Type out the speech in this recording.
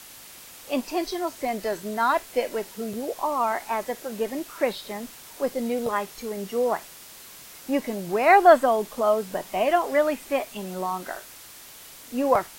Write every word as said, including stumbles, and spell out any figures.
Intentional sin does not fit with who you are as a forgiven Christian with a new life to enjoy. You can wear those old clothes, but they don't really fit any longer. You are